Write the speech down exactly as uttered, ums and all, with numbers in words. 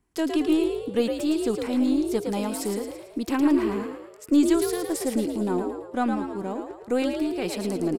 गिबि ब्रैथि जौथाइनि जोबनायावसो बिथांमोनहा स्निजौसो बोसोरनि उनाव ब्रह्मपुरआव रयेल्टी गायसनदोंमोन।